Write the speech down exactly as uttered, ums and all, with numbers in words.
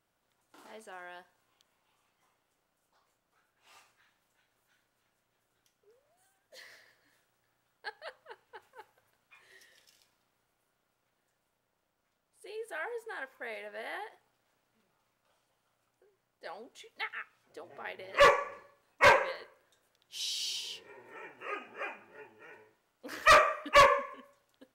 Hi, Zara. See, Zara's not afraid of it. Don't you? Nah, don't bite it. Bite it. Shh.